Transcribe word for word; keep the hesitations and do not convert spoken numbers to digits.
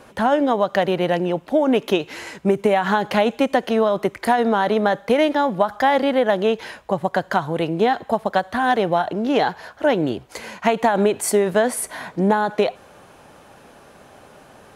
Taunga waka rererangi o Pōneke me te aha kei te takiwa o te kaumārima terenga waka rererangi kua whakakahorengia, kua whakatārewa ngia rangi. Hei tā Met Service nā te